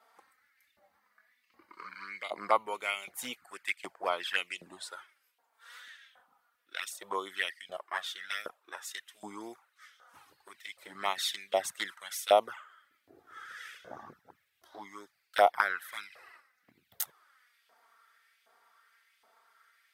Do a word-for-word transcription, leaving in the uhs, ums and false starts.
M'pa bon garantie côté que pour jambe de ça. Là c'est bon rivière que notre machine là, là c'est tout côté que machine bascule point sable pour yo ka alfan.